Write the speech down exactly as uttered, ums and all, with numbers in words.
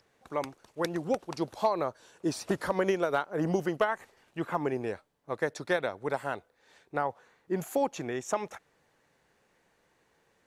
problem when you work with your partner is he coming in like that and he moving back, you coming in here, okay, together with a hand. Now, unfortunately, sometimes